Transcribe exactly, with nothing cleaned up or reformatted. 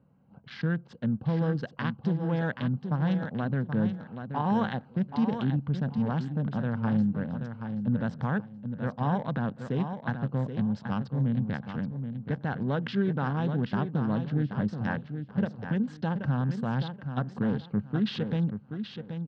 Shirts and polos, activewear, and fine leather goods, all at fifty to eighty percent less than other high-end brands. And the best part? They're all about safe, ethical, and responsible manufacturing. Get that luxury vibe without the luxury price tag. Hit up quince dot com slash upgrade for free shipping